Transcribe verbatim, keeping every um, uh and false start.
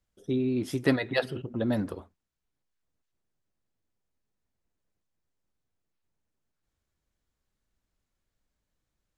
Sí, sí te metías tu suplemento.